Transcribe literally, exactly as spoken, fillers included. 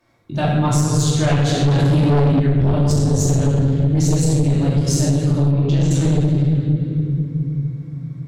that muscle stretch and that feeling in your pose instead of resisting it like you said, Chloe. Just kind of